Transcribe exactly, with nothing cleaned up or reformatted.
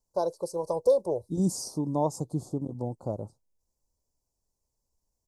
Cara que consegue voltar no tempo? Isso, nossa, que filme bom, cara.